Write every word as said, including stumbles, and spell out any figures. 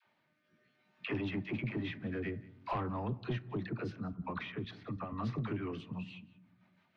Gelecekteki gelişmeleri Arnavut dış politikasının bakış açısından nasıl görüyorsunuz?